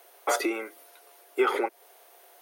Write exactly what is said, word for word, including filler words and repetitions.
رفتیم یه خونه